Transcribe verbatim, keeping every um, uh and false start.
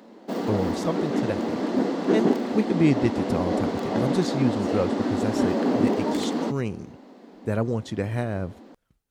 or something to that effect. And we can be addicted to all types of things. I'm just using drugs because that's the, the extreme that I want you to have